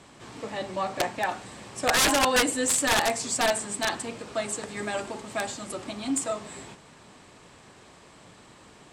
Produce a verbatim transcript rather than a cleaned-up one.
Go ahead and walk back out. So as always, this uh, exercise does not take the place of your medical professional's opinion. So